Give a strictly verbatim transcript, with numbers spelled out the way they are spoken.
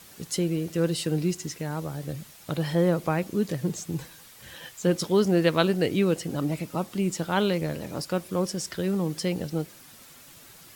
tv, det var det journalistiske arbejde, og der havde jeg jo bare ikke uddannelsen. Så jeg troede sådan lidt, jeg var lidt naiv og tænkte, jeg kan godt blive tilrettelægger, eller jeg kan også godt få lov til at skrive nogle ting og sådan noget.